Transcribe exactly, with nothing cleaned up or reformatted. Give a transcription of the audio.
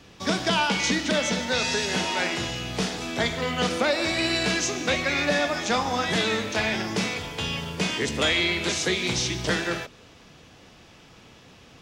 Good God, she's dressing up in rain, painting her face and making little joint in town. It's plain to see she turned her